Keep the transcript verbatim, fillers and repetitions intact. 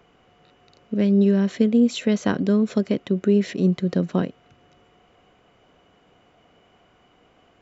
when you are feeling stressed out don't forget to breathe into the void